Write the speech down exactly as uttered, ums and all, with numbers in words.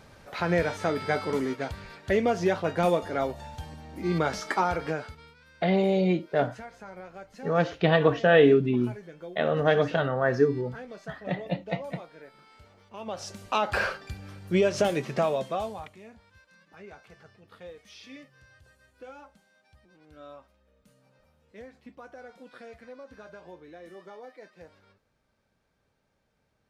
ფანერასავით გაკრული და აი იმაზე ახლა გავაკრავ იმას კარგ Eita, eu acho que vai gostar eu de. Ela não vai gostar não, mas eu vou. Amas ak viazanit დავაბავ აგერ. აი აქეთა კუთხეებში და ერთი პატარა კუთხე ეკნებათ გადაღობილი. აი რო გავაკეთებ.